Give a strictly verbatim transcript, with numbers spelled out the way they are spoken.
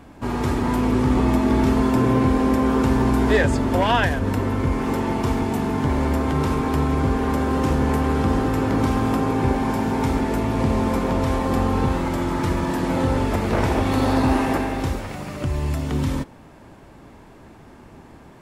He is flying.